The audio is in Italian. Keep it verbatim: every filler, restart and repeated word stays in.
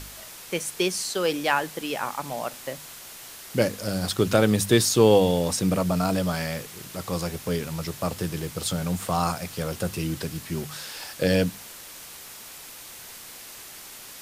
te stesso e gli altri a, a morte. Beh, eh, ascoltare me stesso sembra banale, ma è la cosa che poi la maggior parte delle persone non fa e che in realtà ti aiuta di più. Eh,